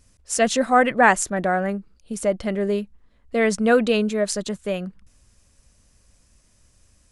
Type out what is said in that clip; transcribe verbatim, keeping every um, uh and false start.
"Set your heart at rest, my darling," he said tenderly. "There is no danger of such a thing.